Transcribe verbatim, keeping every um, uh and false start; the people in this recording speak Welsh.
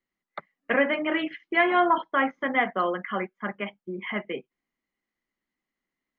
Yr oedd enghreifftiau o aelodau seneddol yn cael eu targedu hefyd.